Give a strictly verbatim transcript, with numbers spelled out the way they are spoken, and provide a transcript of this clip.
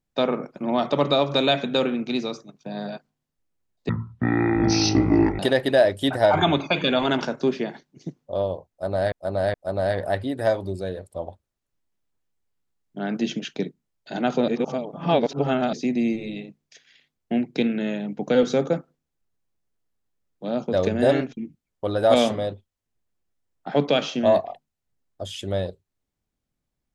اختار ان هو يعتبر ده افضل لاعب في الدوري الانجليزي اصلا، ف كده كده اكيد حاجه هاخده. مضحكه لو انا ما خدتوش يعني. اه انا انا انا اكيد هاخده زيك طبعا. ما عنديش مشكله. هناخد هاخد انا يا سيدي. ممكن آه، بوكايو ساكا. واخد ده كمان قدام في. ولا ده على اه، الشمال؟ احطه على الشمال. اه على الشمال.